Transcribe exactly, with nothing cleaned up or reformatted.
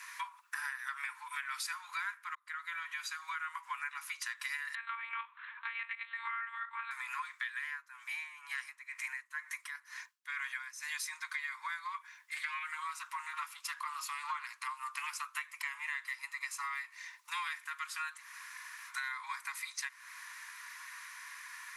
Me lo sé jugar, pero creo que lo, yo sé jugar nada más poner la ficha, que es el dominó. Hay gente que le juega dominó y pelea también, y hay gente que tiene táctica, pero yo ese yo siento que yo juego y yo nada más sé poner las fichas cuando son iguales. No tengo esa táctica de mira que hay gente que sabe, no, esta persona o esta ficha.